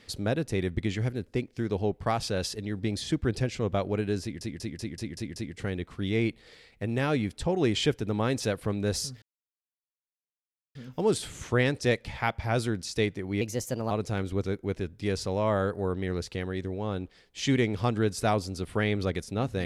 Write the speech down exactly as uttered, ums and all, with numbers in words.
It's meditative because you're having to think through the whole process and you're being super intentional about what it is that you're, you're, you're, you're, you're, you're, you're trying to create. And now you've totally shifted the mindset from this mm-hmm. almost frantic, haphazard state that we exist in a lot of times with a, with a D S L R or a mirrorless camera, either one, shooting hundreds, thousands of frames like it's nothing.